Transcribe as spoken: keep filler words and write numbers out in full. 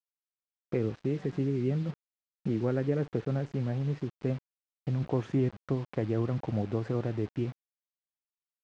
pero sí, se sigue viviendo. Igual allá las personas, imagínese usted en un concierto que allá duran como doce horas de pie.